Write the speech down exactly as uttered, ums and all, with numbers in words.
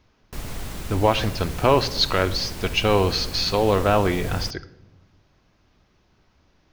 The Washington Post describes the show's Solar Valley as the